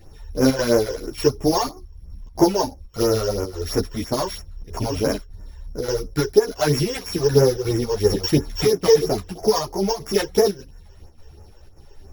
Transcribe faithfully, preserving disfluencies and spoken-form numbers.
euh, ce point, comment euh, cette puissance étrangère euh, peut-elle agir sur le, le régime algérien? C'est intéressant. Pourquoi? Comment? Quelle,